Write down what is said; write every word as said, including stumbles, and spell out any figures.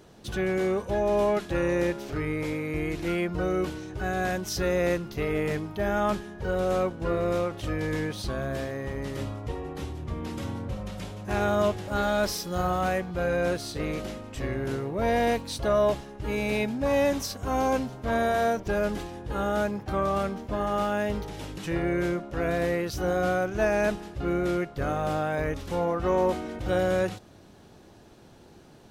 To or did freely move and sent him down the world to save. Help us thy mercy to extol, immense, unfathomed, unconfined, to praise the Lamb who died for all the